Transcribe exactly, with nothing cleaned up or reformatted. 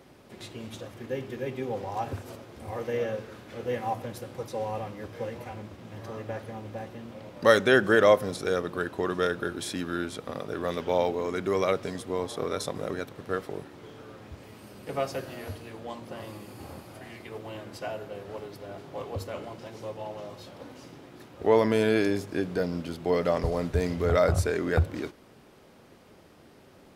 scheme stuff, do they do they do a lot? Are they a are they an offense that puts a lot on your plate, kind of mentally back on the back end? Right, they're a great offense. They have a great quarterback, great receivers. Uh, they run the ball well. They do a lot of things well, so that's something that we have to prepare for. If I said you have to do one thing for you to get a win Saturday, what is that? What, what's that one thing above all else? Well, I mean, it, it doesn't just boil down to one thing, but I'd say we have to be a